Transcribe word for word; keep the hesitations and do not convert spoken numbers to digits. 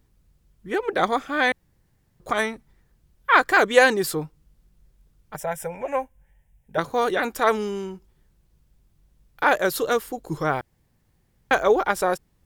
Wiem da hɔ hann kwan a kaa biara ni so. Asase mono da hɔ yantam a ɛso afu kuhaa a ɛwɔ asase